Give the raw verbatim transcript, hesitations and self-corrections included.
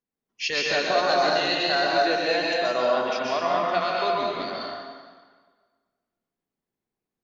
شرکت‌ها هزینه تعویض لنز برای شما را هم تقبل می‌کنند.